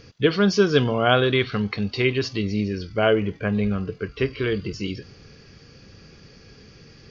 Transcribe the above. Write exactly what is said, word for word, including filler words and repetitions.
Differences in mortality from contagious diseases vary depending on the particular disease.